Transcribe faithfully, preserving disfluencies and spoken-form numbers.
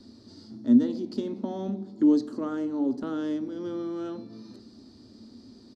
And then he came home, he was crying all the time.